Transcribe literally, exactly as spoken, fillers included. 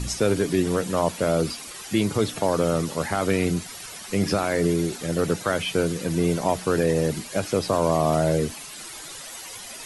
instead of it being written off as being postpartum or having anxiety and or depression and being offered an S S R I